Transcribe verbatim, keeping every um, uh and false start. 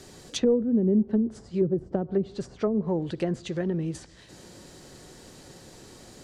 Children and infants, you have established a stronghold against your enemies.